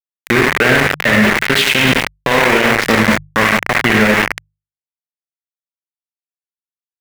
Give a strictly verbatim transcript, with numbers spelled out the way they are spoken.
youth band and Christian choral anthem from copyright